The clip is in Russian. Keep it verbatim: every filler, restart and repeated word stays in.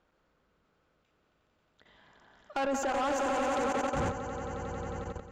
Арзамас на ютубе.